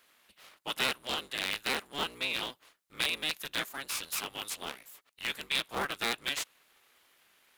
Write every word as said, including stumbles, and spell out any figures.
Well, that one day, that one meal may make the difference in someone's life. You can be a part of that mission.